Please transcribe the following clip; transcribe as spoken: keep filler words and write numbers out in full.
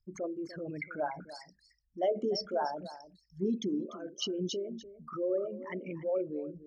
from these hermit crabs. Like these crabs, we too are changing, growing, and evolving